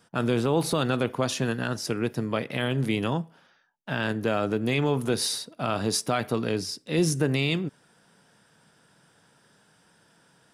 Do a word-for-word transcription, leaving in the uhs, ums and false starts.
And there's also another question and answer written by Aaron Vino. And uh, the name of this, uh, his title is, Is the Name